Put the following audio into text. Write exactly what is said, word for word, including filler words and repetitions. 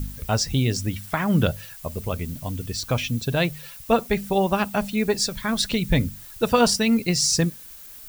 as he is the founder of the plugin under discussion today. But before that, a few bits of housekeeping. The first thing is simple.